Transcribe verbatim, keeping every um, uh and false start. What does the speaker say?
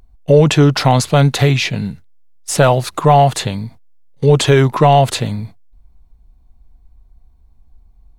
Autotransplantation, self-grafting, autografting.